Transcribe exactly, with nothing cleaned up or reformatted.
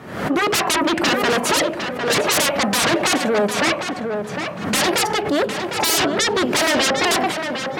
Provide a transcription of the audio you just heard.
দুইটা কমপ্লিট করে ফেলেছি। এছাড়া একটা বাড়ির কাজ রয়েছে। বাড়ির কাজটা কি? বিজ্ঞানের